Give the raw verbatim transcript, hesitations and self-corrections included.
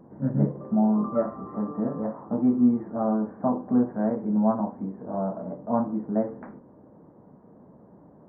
Mm-hmm. Okay, small yeah. shelter. Yeah. Okay, he's uh, sockless, right? In one of his uh, on his left